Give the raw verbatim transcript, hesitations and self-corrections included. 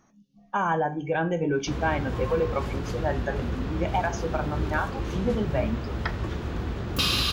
Ala di grande velocità e notevole propulsione altrettanto utile, era soprannominato "Figlio del vento".